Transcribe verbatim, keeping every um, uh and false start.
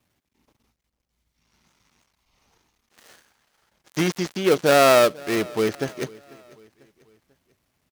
Sí, sí, sí, o sea, eh, pues es, es